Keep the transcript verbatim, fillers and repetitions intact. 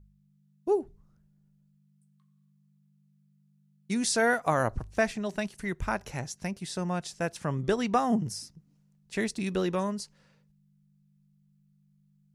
Woo! You, sir, are a professional. Thank you for your podcast. Thank you so much. That's from Billy Bones. Cheers to you, Billy Bones.